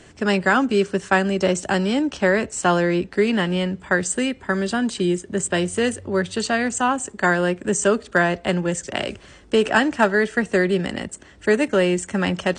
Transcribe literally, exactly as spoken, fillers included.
Get my ground beef with finely diced onion, carrot, celery, green onion, parsley, Parmesan cheese, the spices, Worcestershire sauce, garlic, the soaked bread, and whisked egg. Bake uncovered for thirty minutes. For the glaze, combine ketchup